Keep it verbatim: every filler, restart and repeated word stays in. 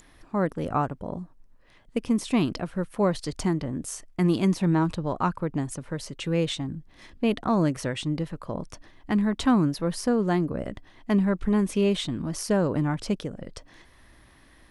hardly audible. The constraint of her forced attendance and the insurmountable awkwardness of her situation made all exertion difficult, and her tones were so languid, and her pronunciation was so inarticulate,